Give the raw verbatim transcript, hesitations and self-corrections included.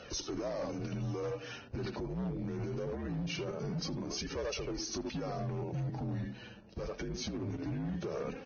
ospedale, del, del comune, della provincia, insomma si faccia questo piano in cui l'attenzione prioritaria